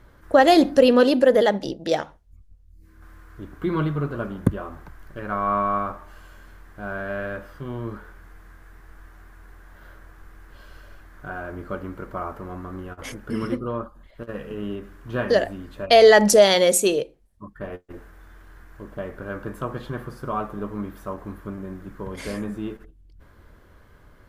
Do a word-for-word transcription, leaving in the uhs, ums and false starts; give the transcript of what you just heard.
Qual è il primo libro della Bibbia? Il primo libro della Bibbia era... eh, fu- eh, mi cogli impreparato, mamma mia. Il primo libro è, è Allora, Genesi, cioè... è la Genesi. Ok, ok, per- pensavo che ce ne fossero altri, dopo mi stavo confondendo, dico Genesi.